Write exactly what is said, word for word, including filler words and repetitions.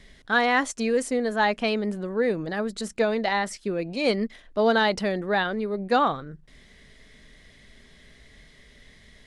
I asked you as soon as I came into the room, and I was just going to ask you again, but when I turned round, you were gone.